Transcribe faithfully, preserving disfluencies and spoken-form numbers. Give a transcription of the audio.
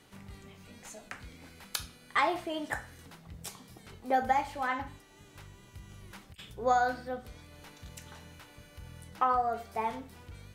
I think so. I think the best one was all of them.